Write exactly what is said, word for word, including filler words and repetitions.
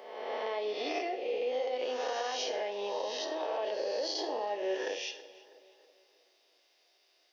informaasje bijeenkomsten oer de bewuste meiwurkers.